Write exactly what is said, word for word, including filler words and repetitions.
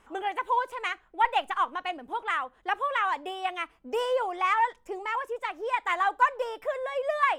มึงเลยจะพูดใช่ไหมว่าเด็กจะออกมาเป็นเหมือนพวกเราแล้วพวกเราอ่ะดียังไงดีอยู่แล้วถึงแม้ว่าชีวิตจะเหี้ยแต่เราก็ดีขึ้นเรื่อย